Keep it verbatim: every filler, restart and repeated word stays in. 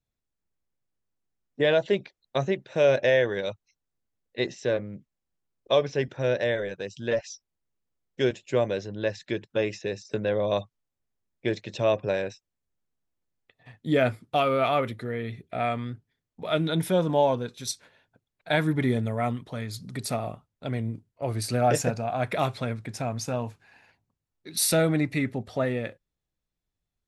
Yeah, and I think I think per area, it's um I would say per area there's less good drummers and less good bassists than there are good guitar players. Yeah, I I would agree. Um, and and furthermore, that just everybody in the rant plays guitar. I mean, obviously, I said I I play guitar myself. So many people play it